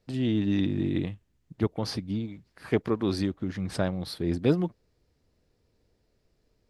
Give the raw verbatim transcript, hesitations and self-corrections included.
de, de eu conseguir reproduzir o que o Gene Simons fez. Mesmo